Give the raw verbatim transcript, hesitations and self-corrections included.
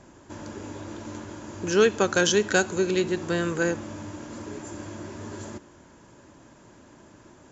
джой покажи как выглядит бмв